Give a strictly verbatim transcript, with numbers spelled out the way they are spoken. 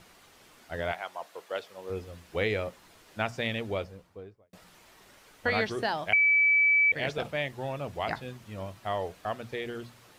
I gotta have my professionalism way up. Not saying it wasn't, but it's like for yourself. Grew, as, For as a fan growing up, watching, yeah. you know, how commentators